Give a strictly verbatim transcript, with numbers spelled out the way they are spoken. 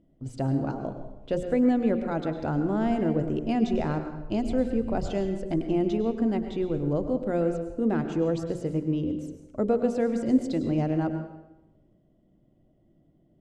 was done well. Just bring them your project online or with the Angie app, answer a few questions, and Angie will connect you with local pros who match your specific needs, or book a service instantly at an up